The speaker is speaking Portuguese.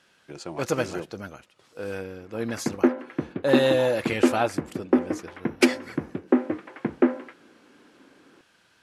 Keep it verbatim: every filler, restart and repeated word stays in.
Eu, eu também gosto, também gosto. Uh, dá imenso trabalho. Uh, a quem as faz e, portanto, devem ser...